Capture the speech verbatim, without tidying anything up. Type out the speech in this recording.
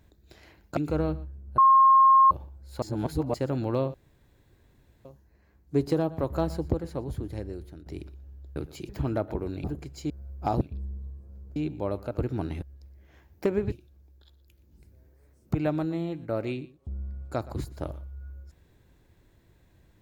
କବିଙ୍କର ସମସ୍ତ ସମସ୍ୟାର ମୂଳ ବିଚରା ପ୍ରକାଶ ଉପରେ ସବୁ ସୁଝାଇ ଦେଉଛନ୍ତି। ହେଉଛି ଥଣ୍ଡା ପଡ଼ୁନି, କିଛି ଆଉ ବଳକା ପରି ମନେ ହେଉ। ତେବେ ବି ପିଲାମାନେ ଡରି କାକୁସ୍ଥ।